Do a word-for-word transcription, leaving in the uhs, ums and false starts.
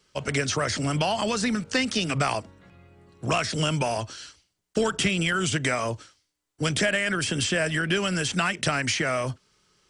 up against Rush Limbaugh. I wasn't even thinking about Rush Limbaugh fourteen years ago when Ted Anderson said, you're doing this nighttime show